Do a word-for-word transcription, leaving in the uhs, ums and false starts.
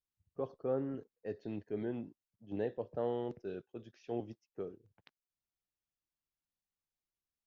Corconnes est une commune d'une importante production viticole.